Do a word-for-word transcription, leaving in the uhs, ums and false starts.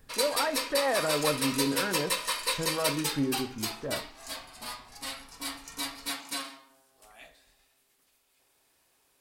Well, I said I wasn't in earnest. Penrod retreated a few steps.